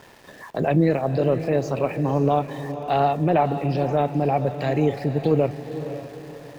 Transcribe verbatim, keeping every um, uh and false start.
الأمير عبد الله الفيصل رحمه الله، ملعب الإنجازات، ملعب التاريخ في بطولة